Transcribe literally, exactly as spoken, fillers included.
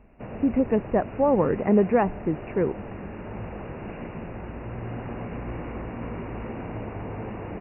He took a step forward and addressed his troops.